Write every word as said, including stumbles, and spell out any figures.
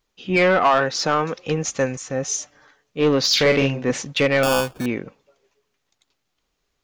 Here are some instances illustrating this general view.